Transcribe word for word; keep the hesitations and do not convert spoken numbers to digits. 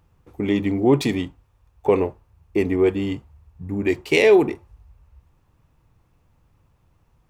ko leydi ngotiri kono e ndi waɗi duuɗe keewɗe.